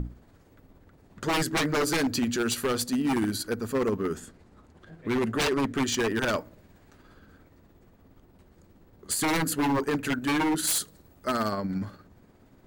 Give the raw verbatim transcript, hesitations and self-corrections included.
please bring those in, teachers, for us to use at the photo booth. We would greatly appreciate your help. Students, we will introduce um,